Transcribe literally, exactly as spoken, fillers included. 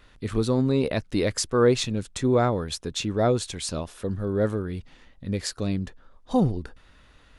It was only at the expiration of two hours that she roused herself from her reverie and exclaimed, "Hold!